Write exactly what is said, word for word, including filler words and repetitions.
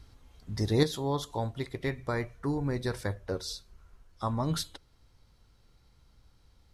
The race was complicated by two major factors, amongst